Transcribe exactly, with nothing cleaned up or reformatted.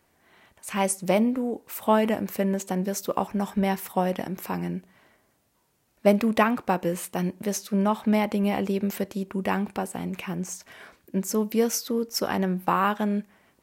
Das heißt, wenn du Freude empfindest, dann wirst du auch noch mehr Freude empfangen. Wenn du dankbar bist, dann wirst du noch mehr Dinge erleben, für die du dankbar sein kannst. Und so wirst du zu einem wahren